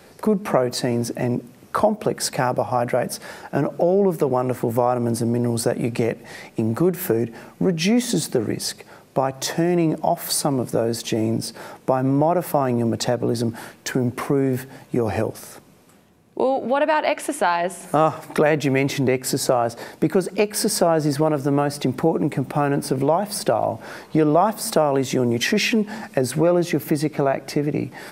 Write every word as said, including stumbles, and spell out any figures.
Good proteins and complex carbohydrates and all of the wonderful vitamins and minerals that you get in good food reduces the risk by turning off some of those genes, by modifying your metabolism to improve your health. Well, what about exercise? Oh, glad you mentioned exercise, because exercise is one of the most important components of lifestyle. Your lifestyle is your nutrition as well as your physical activity.